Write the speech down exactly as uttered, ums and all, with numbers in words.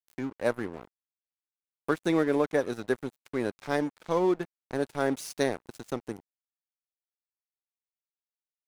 to everyone. First thing we're going to look at is the difference between a time code and a time stamp. This is something